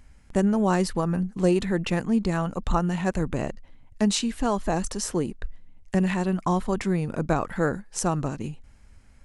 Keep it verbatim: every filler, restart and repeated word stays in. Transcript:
Then the wise woman laid her gently down upon the heather bed, and she fell fast asleep, and had an awful dream about her somebody.